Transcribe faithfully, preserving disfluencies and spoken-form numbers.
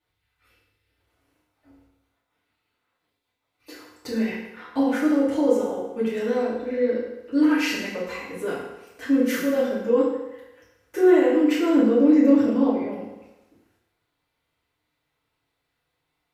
对，哦，说到泡澡，我觉得就是 Lush 那个牌子，他们出的很多，对，他们出的很多东西都很好用。